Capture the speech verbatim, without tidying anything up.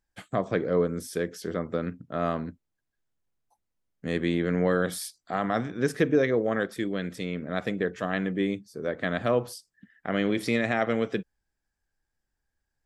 off like oh and six or something. Um, maybe even worse. Um, I, this could be like a one or two win team, and I think they're trying to be, so that kind of helps. I mean, we've seen it happen with the